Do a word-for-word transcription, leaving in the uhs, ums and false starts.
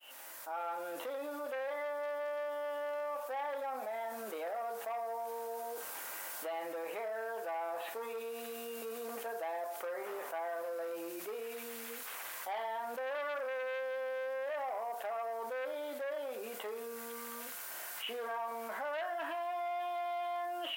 Unto the fair young men, the old folk, then to hear the screams of that pretty fair lady, and the little baby too. She wrung her